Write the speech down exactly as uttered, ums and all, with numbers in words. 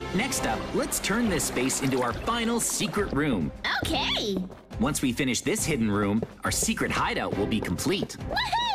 Next up, let's turn this space into our final secret room. Okay! Once we finish this hidden room, our secret hideout will be complete. Woohoo!